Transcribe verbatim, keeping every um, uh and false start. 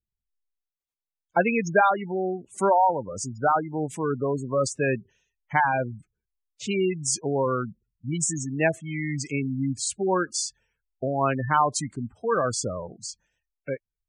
I think it's valuable for all of us. It's valuable for those of us that have kids or nieces and nephews in youth sports on how to comport ourselves.